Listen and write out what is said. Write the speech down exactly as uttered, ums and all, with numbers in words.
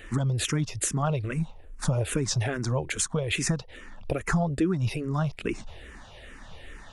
remonstrated smilingly, for her face and hands are ultra square. She said, "But I can't do anything lightly."